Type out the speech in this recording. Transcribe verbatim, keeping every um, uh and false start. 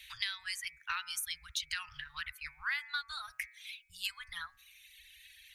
know is obviously what you don't know. And if you read my book, you would know.